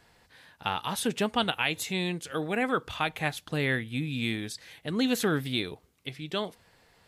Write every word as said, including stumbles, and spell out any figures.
Uh, also, jump onto iTunes or whatever podcast player you use and leave us a review. If you don't